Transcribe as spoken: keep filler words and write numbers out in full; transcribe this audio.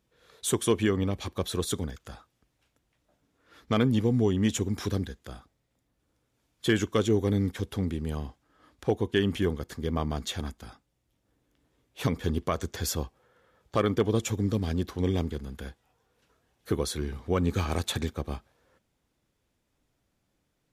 숙소 비용이나 밥값으로 쓰곤 했다. 나는 이번 모임이 조금 부담됐다. 제주까지 오가는 교통비며 포커게임 비용 같은 게 만만치 않았다. 형편이 빠듯해서 다른 때보다 조금 더 많이 돈을 남겼는데 그것을 원희가 알아차릴까 봐